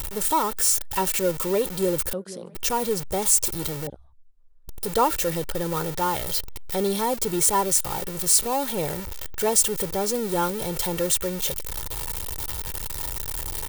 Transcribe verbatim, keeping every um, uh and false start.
The fox, after a great deal of coaxing, tried his best to eat a little. The doctor had put him on a diet, and he had to be satisfied with a small hare dressed with a dozen young and tender spring chickens.